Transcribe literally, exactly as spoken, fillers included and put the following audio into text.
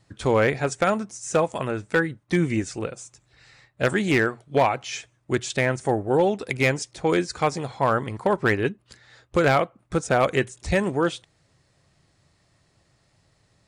toy has found itself on a very dubious list. Every year, WATCH, which stands for World Against Toys Causing Harm Incorporated, put out puts out its ten worst